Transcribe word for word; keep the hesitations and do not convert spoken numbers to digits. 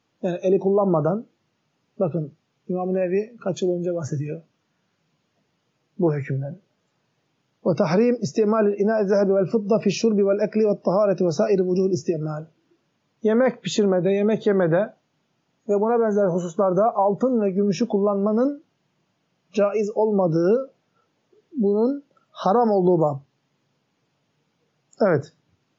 Yani eli kullanmadan, bakın İmam-ı Nevevi kaç yıl önce bahsediyor bu hükümden. Ve tahrim istimalil ina'i zehebi vel fidda fi şurbi vel ekli ve tahareti ve sair vucuhul istimal. Yemek pişirmede, yemek yemede ve buna benzer hususlarda altın ve gümüşü kullanmanın caiz olmadığı, bunun haram olduğu bab. Evet.